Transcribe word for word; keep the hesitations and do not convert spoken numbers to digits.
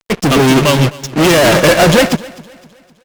objectively, yeah, objectively.